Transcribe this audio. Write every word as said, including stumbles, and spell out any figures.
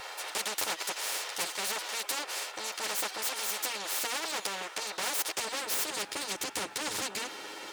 et de tracts. Quelques heures plus tôt, Nicolas Sarkozy visitait une ferme dans le Pays Basque et là aussi l'accueil était un peu rugueux.